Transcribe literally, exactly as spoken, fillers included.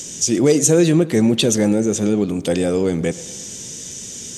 Sí, güey, ¿sabes? Yo me quedé muchas ganas de hacer el voluntariado en B E D.